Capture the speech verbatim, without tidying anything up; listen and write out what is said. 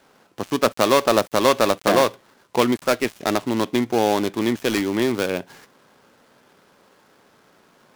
פשוט הצלות על הצלות על הצלות. כל משחק אנחנו נותנים פה נתונים של איומים ו...